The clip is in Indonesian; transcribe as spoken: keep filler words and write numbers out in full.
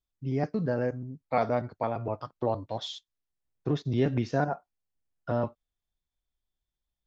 dia tuh dalam keadaan kepala botak pelontos, terus dia bisa uh,